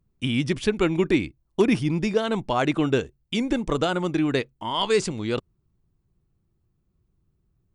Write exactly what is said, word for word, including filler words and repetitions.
Egyptian പെൺകുട്ടി ഒരു ഹിന്ദി ഗാനം പാടിക്കൊണ്ട് ഇന്ത്യൻ പ്രധാനമന്ത്രിയുടെ ആവേശം ഉയർത്തി.